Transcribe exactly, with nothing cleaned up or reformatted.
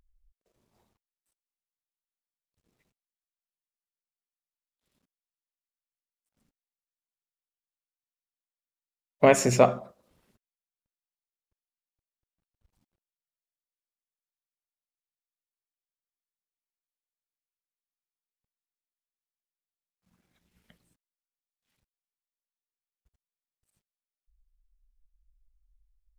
Ouais, c'est ça.